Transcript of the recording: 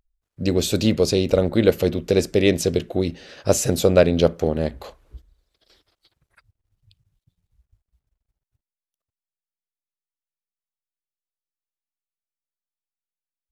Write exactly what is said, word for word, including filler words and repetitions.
di questo tipo, sei tranquillo e fai tutte le esperienze per cui ha senso andare in Giappone, ecco.